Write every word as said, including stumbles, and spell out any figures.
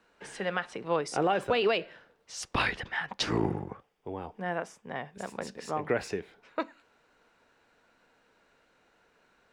cinematic voice. I like that. Wait, wait. Spider-Man two. Oh, wow. No, that's... No, that it's, went a bit wrong. Aggressive.